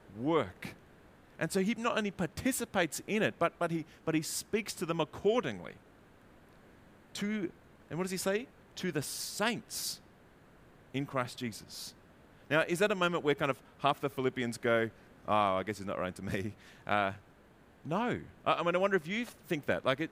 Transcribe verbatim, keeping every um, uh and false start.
work. And so he not only participates in it, but, but, he, but he speaks to them accordingly. To, and what does he say? To the saints in Christ Jesus. Now, is that a moment where kind of half the Philippians go, oh, I guess he's not writing to me? Uh, no. I, I mean, I wonder if you think that. Like, it,